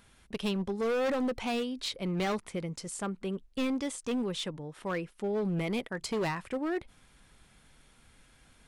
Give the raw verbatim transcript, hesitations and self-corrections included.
became blurred on the page and melted into something indistinguishable for a full minute or two afterward?